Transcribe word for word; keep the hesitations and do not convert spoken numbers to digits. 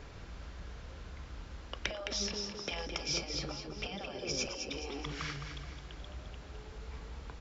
Пес, пятый сезон, первая серия.